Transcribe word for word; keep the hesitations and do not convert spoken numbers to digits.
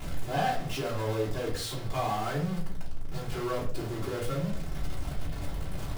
That generally takes some time, interrupted the Griffin.